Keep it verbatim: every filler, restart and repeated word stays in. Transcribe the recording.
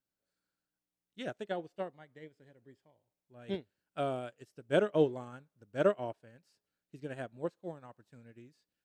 Yeah, I think I would start Mike Davis ahead of Breece Hall. Like, hmm. uh, it's the better O-line, the better offense. He's going to have more scoring opportunities.